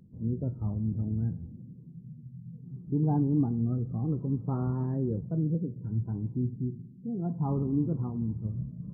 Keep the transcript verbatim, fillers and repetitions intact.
Nghĩ ta không không á. Chúng ta nghĩ mình ngồi khoảng là con phai, rồi tánh rất là thằng thằng chi chi. Cái ngõ thầu rồi đi có thầu mình thôi.